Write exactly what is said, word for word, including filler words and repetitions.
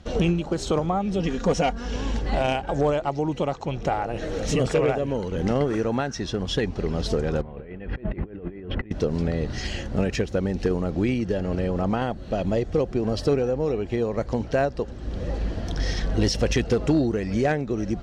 Quindi questo romanzo di che cosa eh, vuole, ha voluto raccontare? Una storia d'amore, no? I romanzi sono sempre una storia d'amore, in effetti quello che io ho scritto non è, non è certamente una guida, non è una mappa, ma è proprio una storia d'amore, perché io ho raccontato le sfaccettature, gli angoli di